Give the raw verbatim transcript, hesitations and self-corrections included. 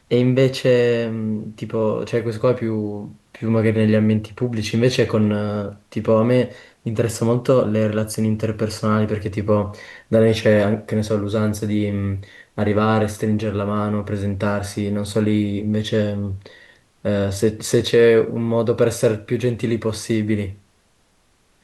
E invece, mh, tipo, cioè questo qua è più, più magari negli ambienti pubblici, invece con, eh, tipo, a me interessa molto le relazioni interpersonali perché, tipo, da noi c'è, anche, che ne so, l'usanza di mh, arrivare, stringere la mano, presentarsi, non so lì, invece, mh, eh, se, se c'è un modo per essere più gentili possibili.